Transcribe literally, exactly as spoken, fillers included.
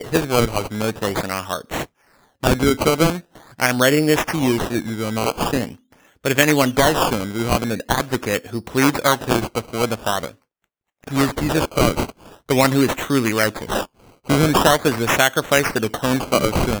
This is what causes no place in our hearts. My dear children, I am writing this to you so that you will not sin. But if anyone does sin, we have an advocate who pleads our case before the Father. He is Jesus Christ, the one who is truly righteous. He himself is the sacrifice that atones for our sin.